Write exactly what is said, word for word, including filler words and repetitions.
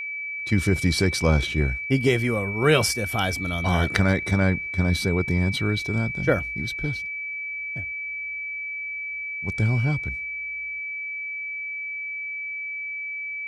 two fifty-six last year. He gave you a real stiff Heisman on that. All right, can I can I can I say what the answer is to that then? Sure. He was pissed. Yeah. What the hell happened?